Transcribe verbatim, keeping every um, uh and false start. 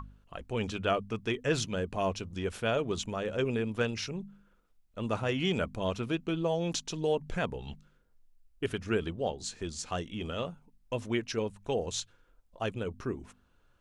I pointed out that the Esme part of the affair was my own invention, and the hyena part of it belonged to Lord Pabham, if it really was his hyena, of which, of course, I've no proof.